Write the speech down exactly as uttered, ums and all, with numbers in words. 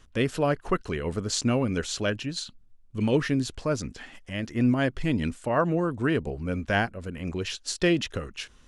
They fly quickly over the snow in their sledges. The motion is pleasant, and in my opinion far more agreeable than that of an English stagecoach.